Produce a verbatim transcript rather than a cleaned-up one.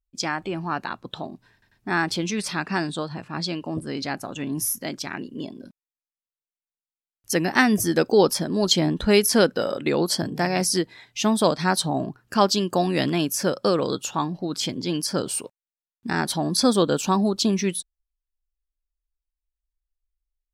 家电话打不通，那前去查看的时候才发现公子一家早就已经死在家里面了。整个案子的过程目前推测的流程大概是凶手他从靠近公园内侧二楼的窗户潜进厕所，那从厕所的窗户进去